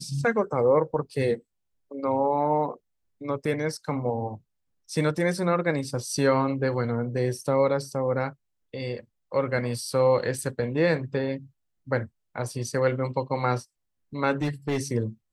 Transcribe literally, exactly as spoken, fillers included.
es agotador porque no, no tienes como, si no tienes una organización de, bueno, de esta hora a esta hora eh, organizo este pendiente, bueno, así se vuelve un poco más, más difícil.